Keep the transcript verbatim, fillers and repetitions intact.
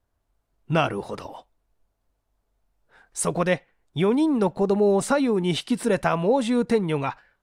なるほど。そこでよにんの子供を左右に引き連れた猛獣天女が